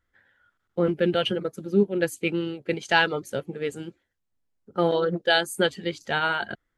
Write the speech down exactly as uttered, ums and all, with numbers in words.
und bin dort schon immer zu Besuch und deswegen bin ich da immer am Surfen gewesen. Und das ist natürlich da.